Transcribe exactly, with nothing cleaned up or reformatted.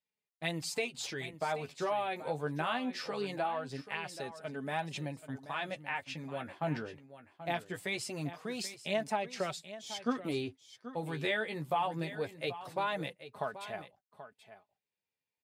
and State Street and by State withdrawing Street, by over nine trillion dollars in assets under management from Climate Action one hundred after facing increased antitrust scrutiny over their involvement with a climate cartel.